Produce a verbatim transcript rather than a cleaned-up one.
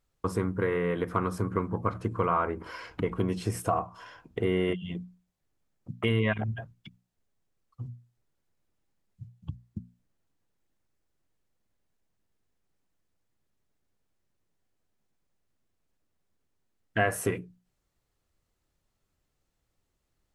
sempre, le fanno sempre un po' particolari e quindi ci sta. E, e, eh, eh sì,